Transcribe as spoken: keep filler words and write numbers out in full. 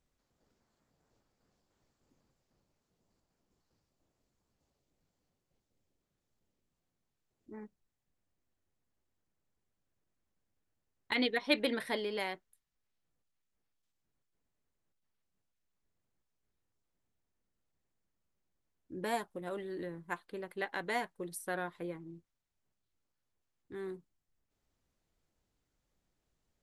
مم. انا بحب المخللات. باكل، هقول هحكي لك، لا باكل الصراحة يعني. مم.